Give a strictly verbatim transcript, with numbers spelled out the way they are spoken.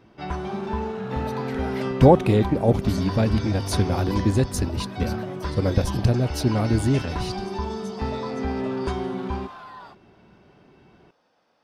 Dort gelten auch die jeweiligen nationalen Gesetze nicht mehr, sondern das internationale Seerecht.